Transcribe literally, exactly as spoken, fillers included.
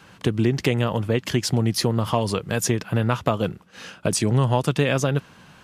Blindgänger und Weltkriegsmunition nach Hause, erzählt eine Nachbarin. Als Junge hortete er seine